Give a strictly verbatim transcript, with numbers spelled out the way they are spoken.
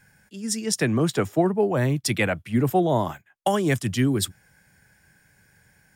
Easiest and most affordable way to get a beautiful lawn. All you have to do is